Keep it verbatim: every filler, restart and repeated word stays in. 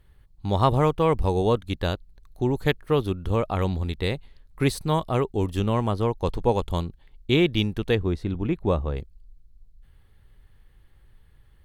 মহাভাৰতৰ ভগৱদ্ গীতাত কুৰুক্ষেত্ৰ যুদ্ধৰ আৰম্ভণিতে কৃষ্ণ আৰু অৰ্জুনৰ মাজৰ কথোপকথন এই দিনটোতে হৈছিল বুলি কোৱা হয়।